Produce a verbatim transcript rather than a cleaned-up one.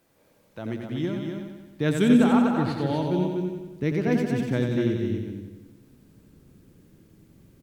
damit wir, der Sünde abgestorben, der Gerechtigkeit leben.